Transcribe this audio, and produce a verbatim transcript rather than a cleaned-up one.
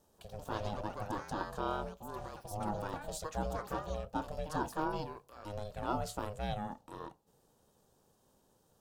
You can find me at michael knapp dot com, or my Crystal Drinking Company at buckley dot com, and then you can always find Vader at